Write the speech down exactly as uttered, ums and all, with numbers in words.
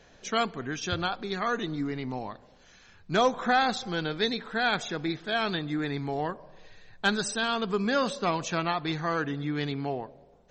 Trumpeters shall not be heard in you anymore. No craftsman of any craft shall be found in you anymore. And the sound of a millstone shall not be heard in you anymore.